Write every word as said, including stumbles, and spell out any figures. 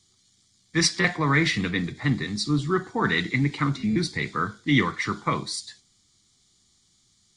This declaration of independence was reported in the county newspaper, the Yorkshire Post.